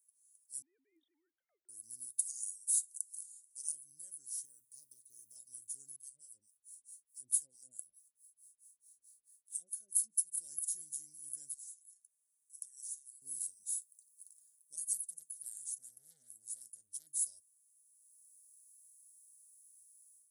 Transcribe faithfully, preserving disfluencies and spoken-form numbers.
and many times, but I've never shared publicly about my journey to heaven until now. How can I keep this life-changing event a secret? There are several reasons. Right after the crash, my memory was like a jigsaw.